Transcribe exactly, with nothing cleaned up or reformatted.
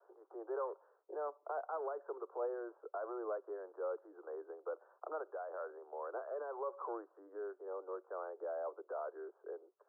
They don't, you know, I, I like some of the players. I really like Aaron Judge. He's amazing, but I'm not a diehard anymore. And I, and I love Corey Seager, you know, North Carolina guy out with the Dodgers. And